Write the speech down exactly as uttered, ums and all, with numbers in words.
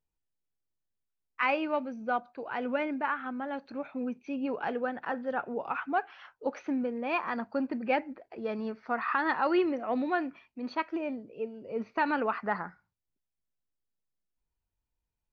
ايوه بالظبط، والوان بقى عماله تروح وتيجي، والوان ازرق واحمر. اقسم بالله انا كنت بجد يعني فرحانه قوي من عموما من شكل ال- ال- السما لوحدها.